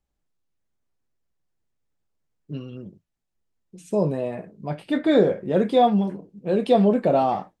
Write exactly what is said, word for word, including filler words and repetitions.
うん。そうね。まあ、結局、やる気はも、やる気は盛るから、